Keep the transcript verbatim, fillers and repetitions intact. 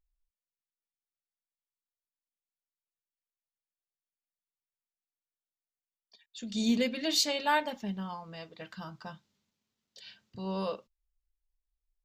Şu giyilebilir şeyler de fena olmayabilir kanka. Bu